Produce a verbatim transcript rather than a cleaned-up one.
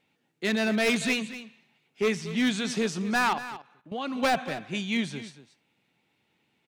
Isn't it amazing? He uses his mouth. One weapon he uses.